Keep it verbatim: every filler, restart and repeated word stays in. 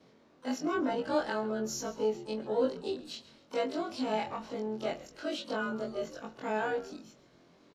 As more medical ailments surface in old age, dental care often gets pushed down the list of priorities.